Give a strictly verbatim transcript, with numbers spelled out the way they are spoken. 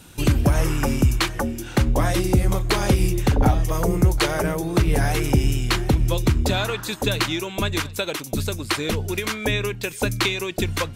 Guay, guay, ema guay, apa uno cara uri ai. Bagu charo chucha hero majo saga tuk dosa gu zero uri mero tersa kero chirpa